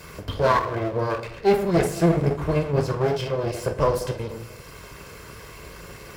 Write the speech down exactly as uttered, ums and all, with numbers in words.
the plot rework, if we assume the Queen was originally supposed to be